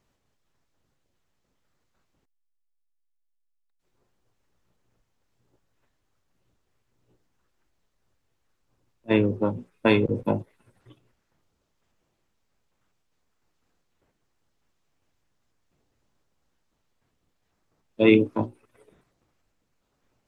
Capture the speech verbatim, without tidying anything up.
ايوه فاهم، ايوه فاهم. ايوه فاهم.